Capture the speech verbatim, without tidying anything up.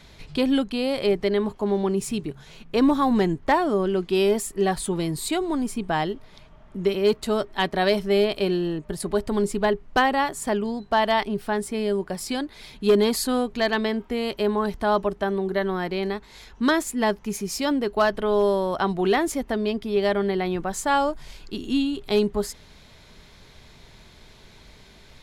¿Qué es lo que eh, tenemos como municipio? Hemos aumentado lo que es la subvención municipal, de hecho, a través del presupuesto municipal para salud, para infancia y educación, y en eso claramente hemos estado aportando un grano de arena, más la adquisición de cuatro ambulancias también que llegaron el año pasado, y, y e imposible